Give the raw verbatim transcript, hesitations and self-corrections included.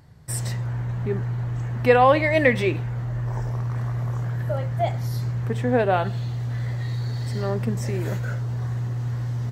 You get all your energy. Go like this. Put your hood on so no one can see you.